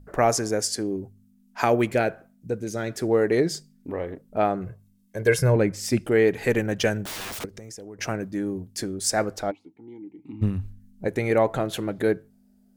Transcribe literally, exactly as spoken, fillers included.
process as to how we got the design to where it is. Right. Um, and there's no like secret hidden agenda or things that we're trying to do to sabotage the community. Mm-hmm. I think it all comes from a good